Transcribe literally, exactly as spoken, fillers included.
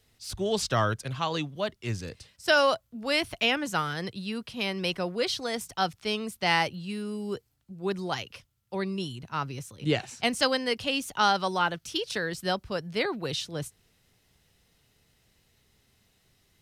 school starts. And Holly, what is it? So with Amazon, you can make a wish list of things that you would like or need, obviously. Yes. And so in the case of a lot of teachers, they'll put their wish list